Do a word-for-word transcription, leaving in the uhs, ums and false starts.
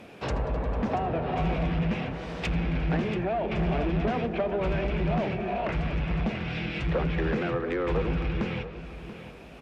Father, I need help. I'm in terrible trouble and I need help. Don't you remember when you were little?